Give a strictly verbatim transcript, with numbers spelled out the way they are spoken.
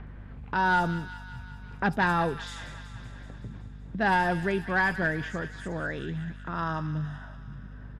um, about the Ray Bradbury short story, um,